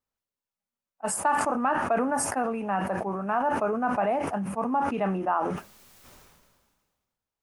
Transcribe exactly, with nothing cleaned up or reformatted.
Està format per una escalinata coronada per una paret en forma piramidal.